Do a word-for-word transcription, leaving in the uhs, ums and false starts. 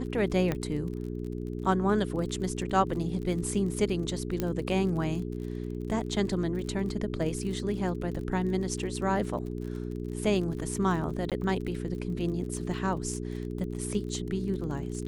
After a day or two, on one of which Mister Daubeny had been seen sitting just below the gangway, that gentleman returned to the place usually held by the Prime Minister's rival, saying with a smile that it might be for the convenience of the House that the seat should be utilized.